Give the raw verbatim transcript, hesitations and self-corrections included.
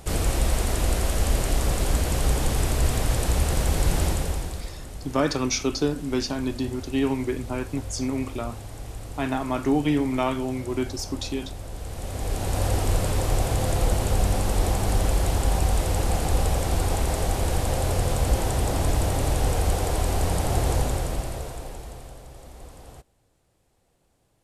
Die weiteren Schritte, welche eine Dehydrierung beinhalten, sind unklar. Eine Amadori-Umlagerung wurde diskutiert.